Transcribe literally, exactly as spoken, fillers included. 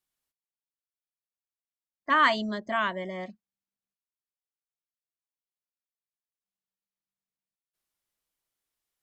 Time Traveler.